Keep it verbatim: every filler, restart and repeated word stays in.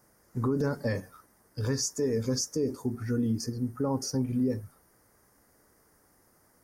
Gaudin R. Restez, restez, troupe jolie, c'est une plante singulière.